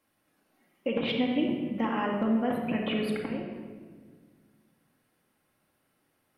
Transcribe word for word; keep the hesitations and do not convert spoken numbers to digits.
Additionally, the album was produced by